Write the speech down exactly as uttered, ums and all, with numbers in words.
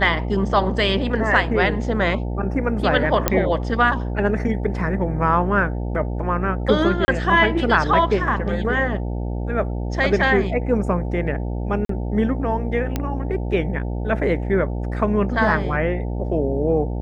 แหละกึมซองเจที่มันใช่ใส่ที่แว่นใช่ไหมมันที่มันที่ใส่มันโหดโหกันคือดใช่ป่ะอันนั้นคือเป็นฉากที่ผมว้าวมากแบบประมาณว่าเอกึมซองเจเนี่ยใช่เขาทั้งฉพี่ก็ลาดชและเก่งอบฉากใช่ไหมพี่นี้มากแล้วแบบใช่ประเด็นใช่คือไอ้กึมซองเจเนี่ยมันมีลูกน้องเยอะลูกน้องมันก็เก่งอ่ะแล้วพระเอกคือแบบคำนวณทุกใช่อย่างไว้โอ้โห